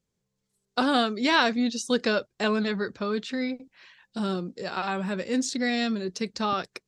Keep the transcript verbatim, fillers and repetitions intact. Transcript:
Um, yeah, if you just look up Ellen Everett Poetry, um, I have an Instagram and a TikTok,